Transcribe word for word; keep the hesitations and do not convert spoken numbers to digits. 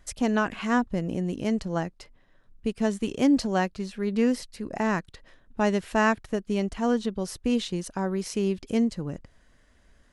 This cannot happen in the intellect, because the intellect is reduced to act by the fact that the intelligible species are received into it.